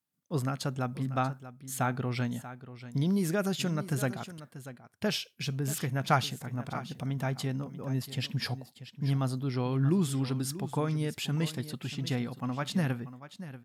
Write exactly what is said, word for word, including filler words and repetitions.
oznacza dla Bilba zagrożenie. Niemniej zgadza się on na te zagadki. Też, żeby zyskać na czasie tak naprawdę. Pamiętajcie, no, on jest w ciężkim szoku. Nie ma za dużo luzu, żeby spokojnie przemyśleć, co tu się dzieje, opanować nerwy.